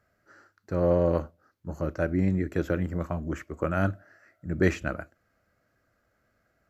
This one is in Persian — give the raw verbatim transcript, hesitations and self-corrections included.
تا مخاطبین یا کسانی که میخوان گوش بکنن اینو بشنون.